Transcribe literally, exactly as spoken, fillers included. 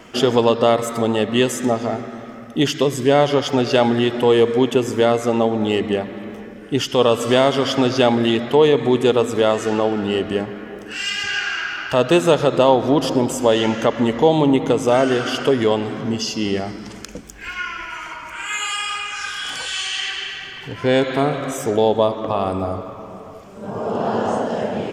владарства небесного, и что звяжешь на земле, тое будет звязано в небе, и что развяжешь на земле, тое будет развязано в небе». Тады загадал учням своим, каб нікому не казали, что ён Мессия. Гэта слово Пана.